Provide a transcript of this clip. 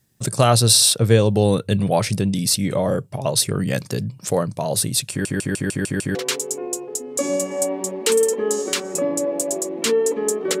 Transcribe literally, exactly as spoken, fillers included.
The classes available in Washington, D C are policy-oriented, foreign policy, security,